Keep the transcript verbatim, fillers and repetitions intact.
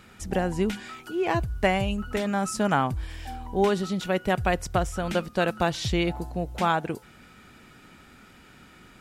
Brasil e até internacional. Hoje a gente vai ter a participação da Vitória Pacheco com o quadro